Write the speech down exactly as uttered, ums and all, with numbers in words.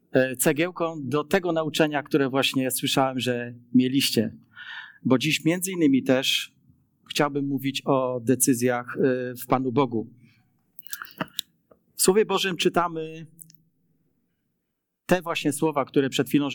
cegiełką do tego nauczania, które właśnie słyszałem, że mieliście. Bo dziś między innymi też chciałbym mówić o decyzjach w Panu Bogu. W Słowie Bożym czytamy te właśnie słowa, które przed chwilą